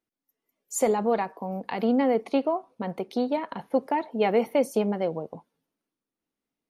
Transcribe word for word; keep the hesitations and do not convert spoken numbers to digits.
Se elabora con harina de trigo, mantequilla, azúcar y a veces yema de huevo.